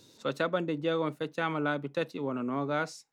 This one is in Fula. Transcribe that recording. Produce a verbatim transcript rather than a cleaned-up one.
So capanɗe jeegom feccama laabi tati wona nogas